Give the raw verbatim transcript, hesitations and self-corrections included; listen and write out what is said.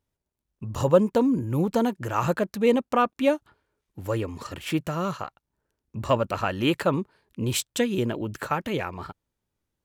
भवन्तं नूतनग्राहकत्वेन प्राप्य वयं हर्षिताः, भवतः लेखं निश्चयेन उद्घाटयामः।